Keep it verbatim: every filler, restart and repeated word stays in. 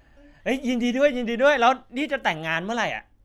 เอ้ยยินดีด้วยยินดีด้วยแล้วนี่จะแต่งงานเมื่อไหร่อ่ะ